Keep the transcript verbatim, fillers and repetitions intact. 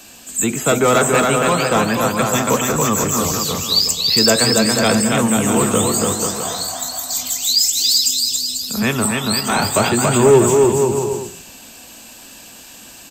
Tem que saber a hora certa de encostar, né? Não ficar só encostando não, pessoal. Deixa eu dar aquela descargadinha, uma e outra. Tá vendo? Ah, afasta de novo.